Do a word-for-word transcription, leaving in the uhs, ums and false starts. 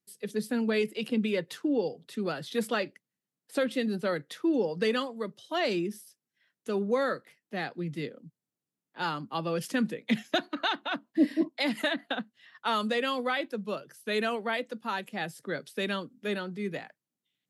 if there's some ways it can be a tool to us, just like search engines are a tool. They don't replace the work that we do, um, although it's tempting. and, um, they don't write the books. They don't write the podcast scripts. They don't, they don't do that.